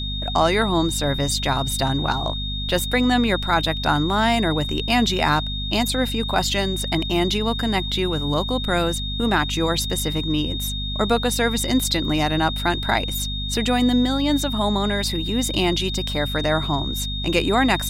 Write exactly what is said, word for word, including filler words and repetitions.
all your home service jobs done well. Just bring them your project online or with the Angie app, answer a few questions, and Angie will connect you with local pros who match your specific needs. Or book a service instantly at an upfront price. So join the millions of homeowners who use Angie to care for their homes and get your next